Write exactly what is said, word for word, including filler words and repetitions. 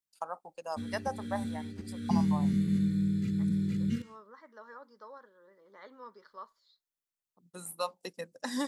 يتحركوا كده، بجد هتنبهر يعني بيقولوا سبحان الله يعني. أكيد، أكيد، هو الواحد لو هيقعد يدوّر العلم ما بيخلصش. بالضبط كده.